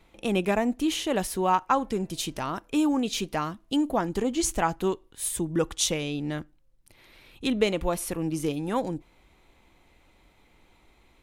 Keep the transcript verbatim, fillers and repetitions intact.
e ne garantisce la sua autenticità e unicità in quanto registrato su blockchain. Il bene può essere un disegno, un